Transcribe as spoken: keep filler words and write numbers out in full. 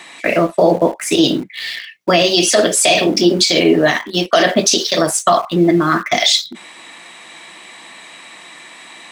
three or four books in, where you've sort of settled into, uh, you've got a particular spot in the market.